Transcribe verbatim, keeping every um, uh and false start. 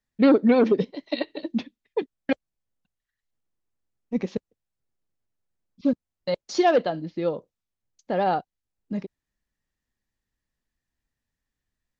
ル、ルールで。なんかそそうね、調べたんですよ。そしたら、なんか